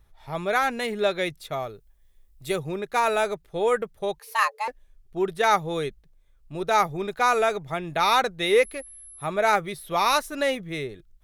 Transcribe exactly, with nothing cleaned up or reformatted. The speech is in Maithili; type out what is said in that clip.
हमरा नहि लगैत छल जे हुनका लग फोर्ड फोकसक पुर्जा होयत मुदा हुनका लग भण्डार देखि हमरा विश्वास नहि भेल।